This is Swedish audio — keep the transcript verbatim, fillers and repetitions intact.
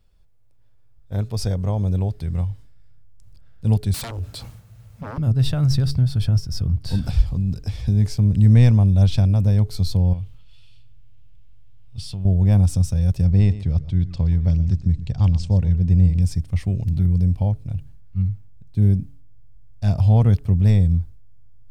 Jag höll på att säga bra, men det låter ju bra. Det låter ju sunt. Ja, det känns just nu så känns det sunt. Och, och liksom, ju mer man lär känna dig också så så vågar jag nästan säga att jag vet ju att du tar ju väldigt mycket ansvar över din egen situation, du och din partner. Mm. Du, har du ett problem